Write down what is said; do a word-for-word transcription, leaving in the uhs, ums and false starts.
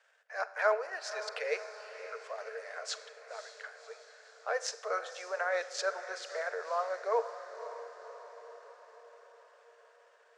How is this, Kate? Her father asked, not unkindly. I supposed you and I had settled this matter long ago.